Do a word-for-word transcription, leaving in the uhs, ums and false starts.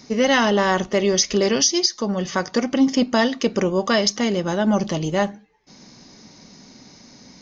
Considera a la arteriosclerosis como el factor principal que provoca esta elevada mortalidad.